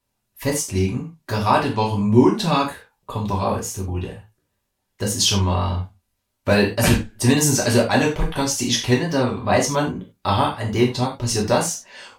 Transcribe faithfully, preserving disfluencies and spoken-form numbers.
festlegen. Gerade Woche Montag kommt er raus, der gute. Das ist schon mal, weil, also zumindest also alle Podcasts, die ich kenne, da weiß man, aha, an dem Tag passiert das.